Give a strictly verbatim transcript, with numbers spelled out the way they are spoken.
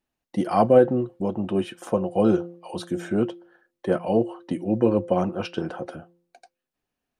Die Arbeiten wurden durch von Roll ausgeführt, der auch die obere Bahn erstellt hatte.